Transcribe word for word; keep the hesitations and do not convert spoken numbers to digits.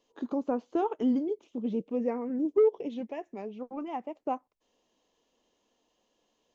que quand ça sort, limite, il faut que j'ai posé un jour et je passe ma journée à faire ça.